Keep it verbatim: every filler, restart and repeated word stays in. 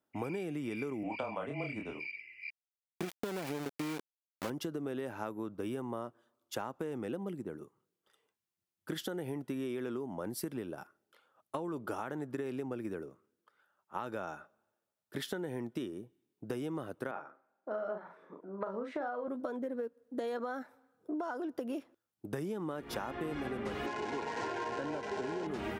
ಮನೆಯಲ್ಲಿ ಎಲ್ಲರೂ ಊಟ ಮಾಡಿ ಮಲಗಿದರು. ಕೃಷ್ಣನ ಹೆಂಡತಿ ಮಂಚದ ಮೇಲೆ ಹಾಗೂ ದಯ್ಯಮ್ಮ ಚಾಪೆಯ ಮೇಲೆ ಮಲಗಿದಳು. ಕೃಷ್ಣನ ಹೆಂಡತಿಗೆ ಏಳಲು ಮನಸ್ಸಿರಲಿಲ್ಲ. ಅವಳು ಗಾಢ ನಿದ್ರೆಯಲ್ಲಿ ಮಲಗಿದಳು. ಆಗ ಕೃಷ್ಣನ ಹೆಂಡತಿ ದಯ್ಯಮ್ಮ ಹತ್ರ, ಬಹುಶಃ ಅವರು ಬಂದಿರಬೇಕು, ದಯ್ಯಮ್ಮ ಬಾಗಿಲು ತೆಗಿ. ದಯ್ಯಮ್ಮ ಚಾಪೆಯ ಮೇಲೆ ಮಲಗಿಕೊಂಡು ತನ್ನ ಕೈಯನ್ನು